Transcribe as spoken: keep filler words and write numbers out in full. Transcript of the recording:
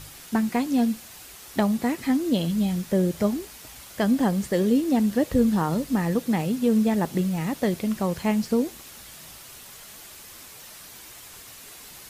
Băng cá nhân. Động tác hắn nhẹ nhàng từ tốn, cẩn thận xử lý nhanh vết thương hở mà lúc nãy Dương Gia Lập bị ngã từ trên cầu thang xuống.